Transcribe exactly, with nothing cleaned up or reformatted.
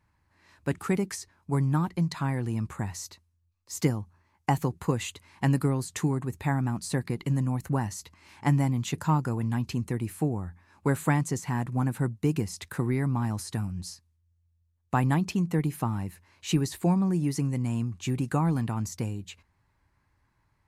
But critics were not entirely impressed. Still, Ethel pushed, and the girls toured with Paramount Circuit in the Northwest, and then in Chicago in nineteen thirty-four, where Frances had one of her biggest career milestones. By nineteen thirty-five, she was formally using the name Judy Garland on stage,